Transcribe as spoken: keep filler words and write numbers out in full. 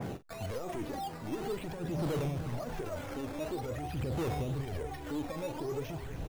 Здравствуйте! Если считаете себя домашним мастером, то успокойтесь, отличить от тех, кто Андрея, то установку удачи.